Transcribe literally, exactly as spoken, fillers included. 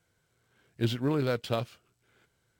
Is it really that tough?